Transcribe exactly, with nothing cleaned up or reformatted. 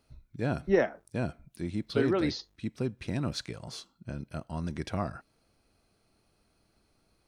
Yeah. Yeah. Yeah. He played, so really, like, he played piano scales and uh, on the guitar.